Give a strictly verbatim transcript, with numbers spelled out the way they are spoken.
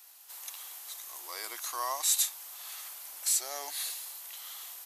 Just going to lay it across, like so.